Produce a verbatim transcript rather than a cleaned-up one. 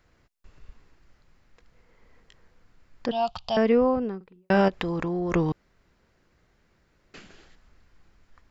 тракторенок я туруру